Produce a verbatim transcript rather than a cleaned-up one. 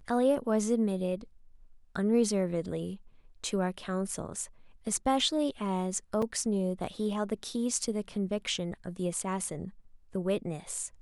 Eliot was admitted unreservedly to our counsels, especially as Oakes knew that he held the keys to the conviction of the assassin, the witness.